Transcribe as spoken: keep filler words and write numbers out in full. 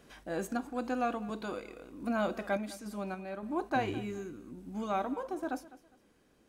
Знаходила роботу, вона така міжсезонна в неї робота, і була робота зараз.